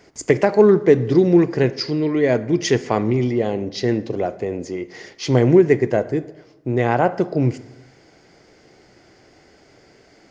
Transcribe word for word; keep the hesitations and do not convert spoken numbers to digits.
Spectacolul pe drumul Crăciunului aduce familia în centrul atenției și mai mult decât atât, ne arată cum